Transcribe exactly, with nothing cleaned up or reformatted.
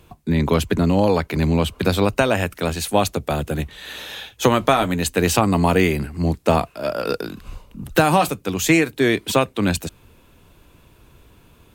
niin kuin olisi pitänyt ollakin, niin mulla olisi, pitäisi olla tällä hetkellä siis vastapäätäni Suomen pääministeri Sanna Marin, mutta äh, tämä haastattelu siirtyi sattuneesta